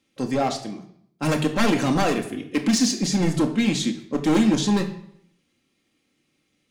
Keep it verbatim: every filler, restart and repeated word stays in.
το διάστημα. Αλλά και πάλι χαμάει ρε φίλε. Επίσης η συνειδητοποίηση ότι ο ήλιος είναι